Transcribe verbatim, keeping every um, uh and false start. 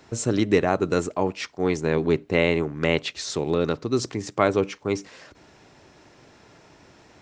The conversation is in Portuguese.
Essa liderada das altcoins, né, o Ethereum, Matic, Solana, todas as principais altcoins